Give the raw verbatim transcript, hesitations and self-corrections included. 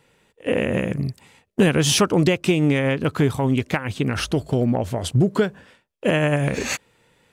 Uh, nou ja, dat is een soort ontdekking. Uh, dan kun je gewoon je kaartje naar Stockholm alvast boeken. Uh,